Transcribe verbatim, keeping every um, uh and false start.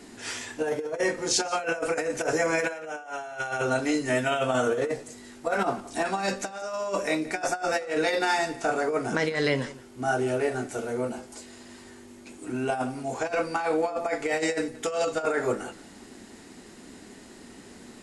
La que habéis escuchado en la presentación era la, la niña y no la madre, ¿eh? Bueno, hemos estado en casa de Elena en Tarragona. María Elena. María Elena en Tarragona. La mujer más guapa que hay en todo Tarragona.